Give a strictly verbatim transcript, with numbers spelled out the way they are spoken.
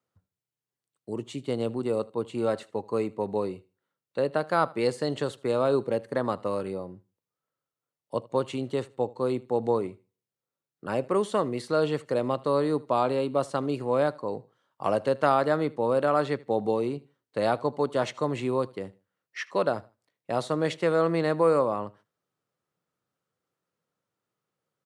Určite nebude odpočívať v pokoji po boji. To je taká pieseň, čo spievajú pred krematóriom. Odpočíňte v pokoji po boji. Najprv som myslel, že v krematóriu pália iba samých vojakov, ale teta Aďa mi povedala, že po boji to je ako po ťažkom živote. Škoda, ja som ešte veľmi nebojoval.